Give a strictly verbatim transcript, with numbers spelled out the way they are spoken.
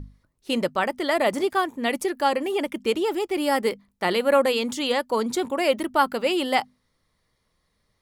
இந்த படத்துல ரஜினிகாந்த் நடிச்சிருக்காருன்னு எனக்கு தெரியவே தெரியாது. தலைவரோட என்ட்ரிய கொஞ்சம் கூட எதிர்பார்க்கவே இல்ல.